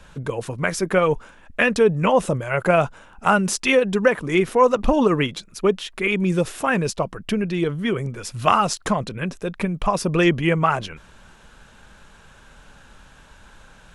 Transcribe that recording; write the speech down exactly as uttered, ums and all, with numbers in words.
the Gulf of Mexico, entered North America, and steered directly for the polar regions, which gave me the finest opportunity of viewing this vast continent that can possibly be imagined.